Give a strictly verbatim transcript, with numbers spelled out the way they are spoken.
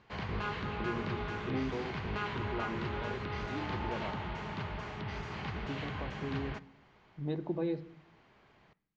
मेरे को भाई